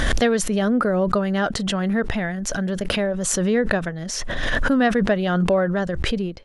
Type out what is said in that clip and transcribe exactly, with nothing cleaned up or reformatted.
There was the young girl going out to join her parents under the care of a severe governess, whom everybody on board rather pitied.